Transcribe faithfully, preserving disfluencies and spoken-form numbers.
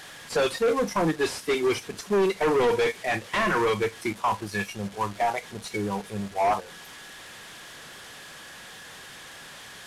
So today we're trying to distinguish between aerobic and anaerobic decomposition of organic material in water.